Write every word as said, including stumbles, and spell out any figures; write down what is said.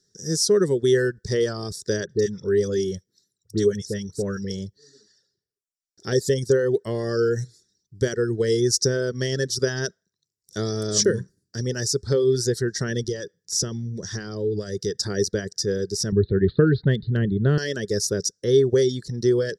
it's sort of a weird payoff that didn't really do anything for me. I think there are better ways to manage that. Um, sure. I mean, I suppose if you're trying to get somehow like it ties back to December thirty-first, nineteen ninety-nine, I guess that's a way you can do it.